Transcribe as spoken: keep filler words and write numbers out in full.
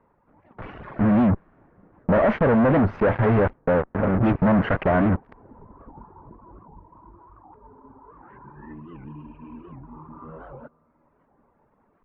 من اشهر المدن السياحيه في لبنان بشكل عام.